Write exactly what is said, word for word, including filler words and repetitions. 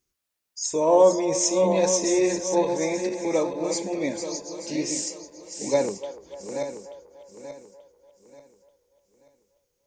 Só me ensine a ser o vento por alguns momentos, disse o garoto.